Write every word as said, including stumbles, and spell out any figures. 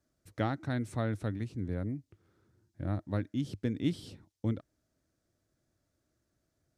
auf gar keinen Fall verglichen werden, ja, weil ich bin ich und